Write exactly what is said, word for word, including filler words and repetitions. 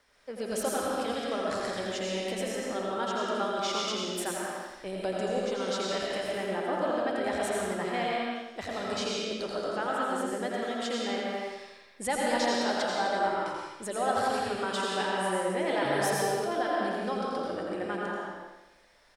ובסוף אנחנו מכירים את כל המחקרים שכסף זה כבר ממש לא דבר ראשון שנמצא בדירוג של אנשים ואיך כיף להם לעבוד, אלא באמת היחס עם המנהל, איך הם מרגישים בתוך הדבר הזה, וזה באמת דברים שהם, זה הבנייה של הקראת שעבד עליו. זה לא להחליט על משהו ואז זה, אלא לעשות אותו, אלא לבנות אותו באמת מלמטה.